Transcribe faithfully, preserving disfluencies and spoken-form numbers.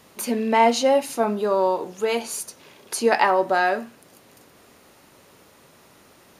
to measure from your wrist to your elbow.